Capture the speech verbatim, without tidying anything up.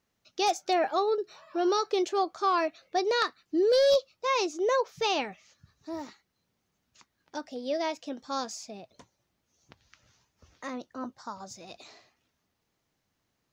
gets their own remote control car, but not me? That is no fair. Okay, you guys can pause it. I mean, unpause it.